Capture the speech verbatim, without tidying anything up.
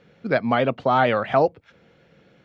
that might apply or help.